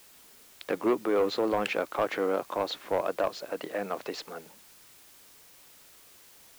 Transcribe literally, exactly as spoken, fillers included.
The group will also launch a cultural course for adults at the end of this month.